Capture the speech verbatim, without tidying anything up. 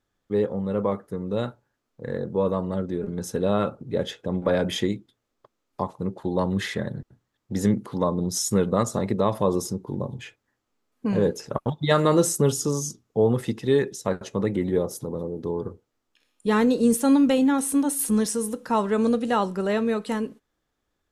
ve onlara baktığımda e, bu adamlar diyorum mesela gerçekten bayağı bir şey aklını kullanmış yani. Bizim kullandığımız sınırdan sanki daha fazlasını kullanmış. Hı. Evet ama bir yandan da sınırsız olma fikri saçma da geliyor aslında bana da doğru. Yani insanın beyni aslında sınırsızlık kavramını bile algılayamıyorken